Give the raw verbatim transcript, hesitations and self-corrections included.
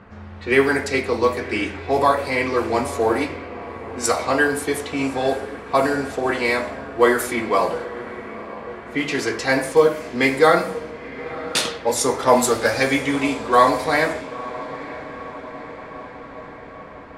Today we're going to take a look at the Hobart Handler one forty. This is a one hundred fifteen volt, one hundred forty amp wire feed welder. Features a ten foot MIG gun. Also comes with a heavy duty ground clamp.